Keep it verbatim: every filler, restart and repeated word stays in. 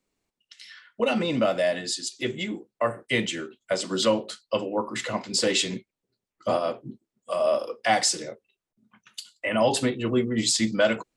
What I mean by that is, is if you are injured as a result of a workers' compensation uh, uh, accident and ultimately receive medical